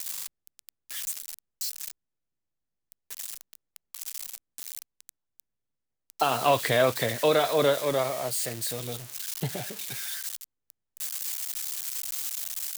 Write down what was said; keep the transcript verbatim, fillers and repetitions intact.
Ah, ok, ok. Ora, ora, ora ha senso allora.